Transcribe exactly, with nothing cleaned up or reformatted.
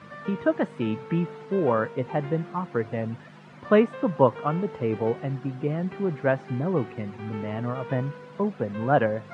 He took a seat before it had been offered him, placed the book on the table, and began to address Mellowkent in the manner of an open letter.